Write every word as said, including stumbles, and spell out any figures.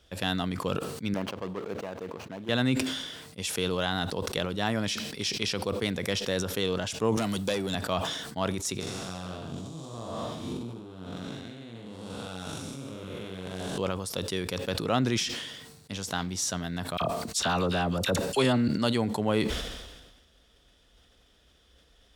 amikor minden csapatból öt játékos megjelenik, és fél órán át ott kell, hogy álljon, és, és, és akkor péntek este ez a fél órás program, hogy beülnek a Margit sziget szórakoztatja őket Petur Andris, és aztán visszamennek a szállodába. Tehát olyan nagyon komoly